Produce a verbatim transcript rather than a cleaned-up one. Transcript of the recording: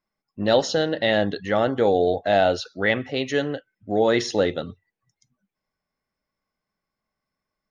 Nelson and John Dole as Rampagin' Roy Slavin.